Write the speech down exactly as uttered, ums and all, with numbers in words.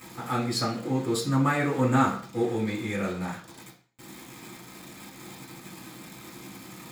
ang isang utos na mayroon na o umiiral na.